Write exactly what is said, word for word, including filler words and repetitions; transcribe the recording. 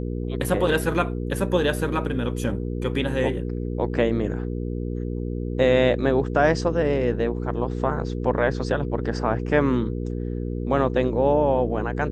Esa podría Ok, ser la, esa podría ser la primera opción. ¿Qué opinas de o- ella? ok, mira. Eh, me gusta eso de, de buscar los fans por redes sociales porque sabes que, mm, bueno, tengo buena cantidad